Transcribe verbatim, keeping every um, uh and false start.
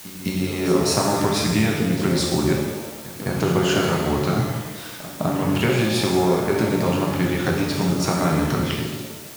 И само по себе это не происходит. Это большая работа. Но прежде всего это не должно переходить в эмоциональный конфликт.